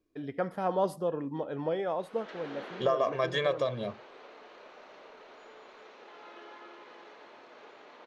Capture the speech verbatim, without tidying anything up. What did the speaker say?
اللي كان فيها مصدر الم- المية قصدك، ولا في لا لا، مدينة مدينة تانية؟ تانية.